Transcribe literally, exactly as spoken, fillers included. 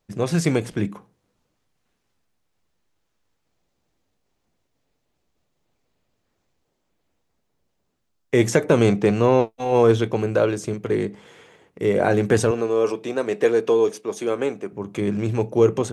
No sé si me explico. Exactamente, no, no es recomendable siempre eh, al empezar una nueva rutina meterle todo explosivamente, porque el mismo cuerpo